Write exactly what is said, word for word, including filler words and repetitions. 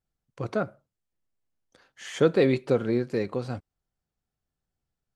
¿Posta? Yo te he visto reírte de cosas